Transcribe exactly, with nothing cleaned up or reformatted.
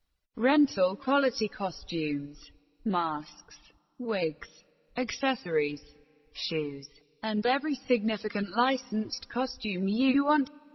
rental quality costumes, masks, wigs, accessories, shoes, and every significant licensed costume you want.